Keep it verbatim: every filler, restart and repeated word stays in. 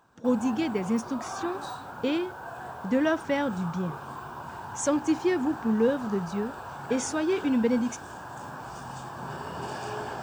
prodiguer des instructions et de leur faire du bien. Sanctifiez-vous pour l'œuvre de Dieu et soyez une bénédiction.